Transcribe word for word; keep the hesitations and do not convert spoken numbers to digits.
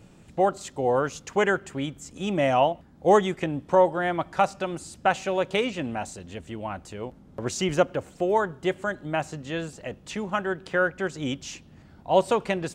sports scores, Twitter tweets, email, or you can program a custom special occasion message if you want to. It receives up to four different messages at two hundred characters each. Also can display